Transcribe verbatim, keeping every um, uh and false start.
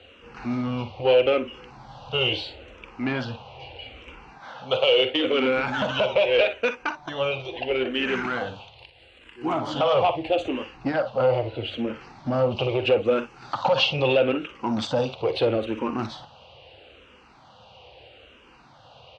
Mm, well done. Whose? Mizzy. No, he wanted medium rare. He wanted, he wanted medium rare. Well, hello. Happy customer. Yep, very happy customer. Mo's done a good job there. I questioned the lemon on the steak, but it turned out to be quite nice.